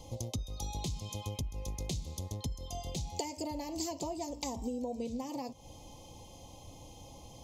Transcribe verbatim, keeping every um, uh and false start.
แต่กระนั้นค่ะก็ยังแอบมีโมเมนต์น่ารัก